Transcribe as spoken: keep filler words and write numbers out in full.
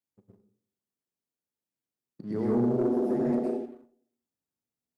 يو